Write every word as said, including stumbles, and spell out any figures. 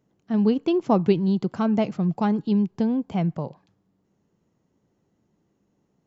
I'm waiting for Brittney to come back from Kuan Im Tng Temple